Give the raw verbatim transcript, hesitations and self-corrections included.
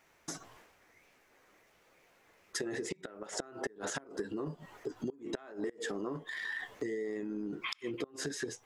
se necesita bastante las artes, ¿no? Es muy vital, de hecho, ¿no? Eh, entonces,